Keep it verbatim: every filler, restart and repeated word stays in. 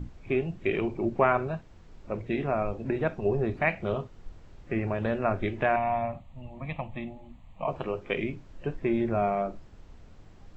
khiến Kiệu chủ quan đó, thậm chí là đi dắt mũi người khác nữa, thì mày nên là kiểm tra mấy cái thông tin đó thật là kỹ trước khi là